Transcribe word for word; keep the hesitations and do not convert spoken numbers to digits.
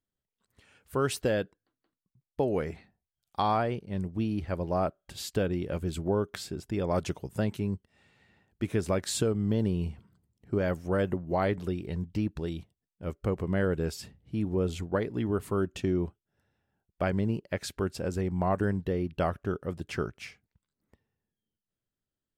First, that, boy, I and we have a lot to study of his works, his theological thinking, because like so many who have read widely and deeply of Pope Emeritus, he was rightly referred to by many experts as a modern-day doctor of the Church.